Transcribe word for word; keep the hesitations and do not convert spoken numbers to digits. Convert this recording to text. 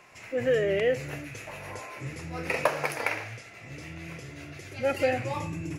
This is... Berapa?